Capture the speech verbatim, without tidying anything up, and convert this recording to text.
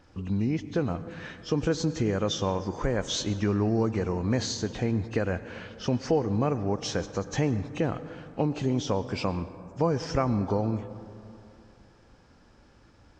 Myterna som presenteras av chefsideologer och mästertänkare som formar vårt sätt att tänka omkring saker som vad är framgång?